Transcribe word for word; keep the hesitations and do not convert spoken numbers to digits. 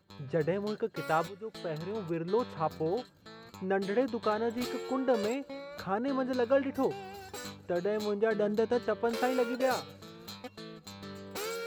जॾहिं मूं हिक किताब जो पहिरियों विर्लो छापो नंढिड़े दुकान जी हिक कुंड में ख़ाने मंझि लॻलु ॾिठो, तॾहिं मुंहिंजा ॾंद त चपनि सां ई लॻी विया।